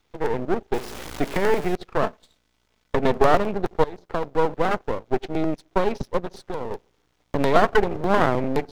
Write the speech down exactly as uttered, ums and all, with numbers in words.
and Rufus to carry his cross. And they brought him to the place called Golgotha, which means place of a skull. And they offered him wine mixed